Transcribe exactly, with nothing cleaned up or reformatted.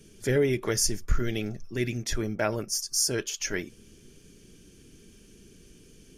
Very aggressive pruning leading to imbalanced search tree.